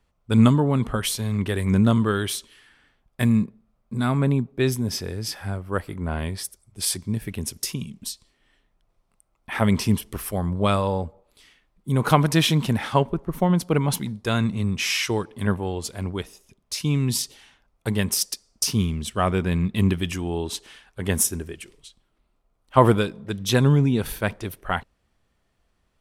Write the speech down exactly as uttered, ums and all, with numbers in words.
the number one person getting the numbers. And now many businesses have recognized the significance of teams. Having teams perform well. You know, competition can help with performance, but it must be done in short intervals and with teams against teams rather than individuals against individuals. However, the, the generally effective practice